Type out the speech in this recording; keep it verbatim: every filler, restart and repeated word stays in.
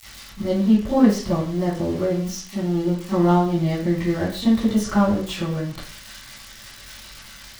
Then he poised on level wings and looked around in every direction to discover truant.